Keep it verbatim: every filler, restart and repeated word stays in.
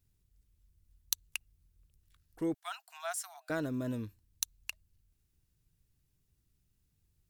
Kuropɔn Kumasi wɔ Ghana man mu.